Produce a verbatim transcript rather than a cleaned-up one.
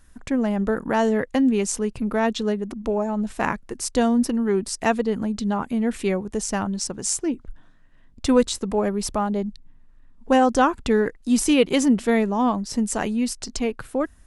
Doctor Lambert rather enviously congratulated the boy on the fact that stones and roots evidently did not interfere with the soundness of his sleep, to which the boy responded, "Well, doctor, you see it isn't very long since I used to take fort